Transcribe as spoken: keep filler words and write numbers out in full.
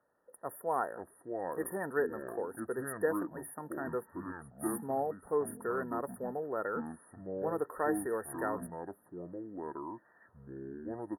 A flyer. A flyer. It's handwritten, of course, it's but it's definitely some kind of small poster and not a formal letter. One of the Chrysaor scouts. Not a formal letter. One of the